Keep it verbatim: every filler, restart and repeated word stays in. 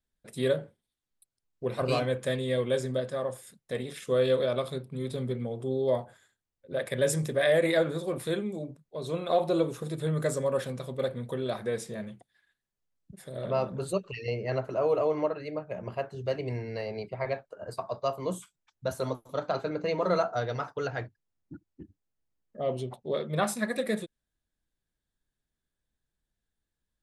كتيرة، والحرب العالمية اكيد. التانية، ولازم بقى تعرف التاريخ شوية وإيه علاقة نيوتن بالموضوع. لا، كان لازم تبقى قاري قبل ما تدخل الفيلم، وأظن أفضل لو شفت الفيلم كذا مرة عشان تاخد بالك من كل الأحداث يعني. ف ما بالظبط، يعني انا في الاول اول مره دي ما ما خدتش بالي من، يعني في حاجات سقطتها في النص. بس لما اتفرجت على الفيلم تاني مره لا جمعت كل حاجه. اه بالظبط، ومن أحسن الحاجات اللي كانت في